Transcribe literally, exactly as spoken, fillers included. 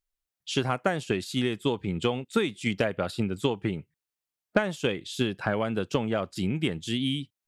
是他淡水系列作品中最具代表性的作品。淡水是台湾的重要景点之一，